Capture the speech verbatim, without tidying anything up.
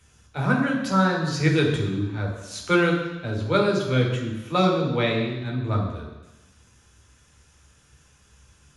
A hundred times hitherto hath spirit as well as virtue flown away and blundered.